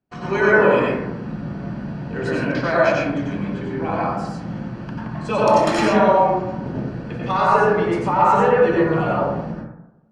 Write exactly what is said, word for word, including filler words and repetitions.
Clearly, there's an attraction between the two rods. So, you know, if positive meets positive, they repel.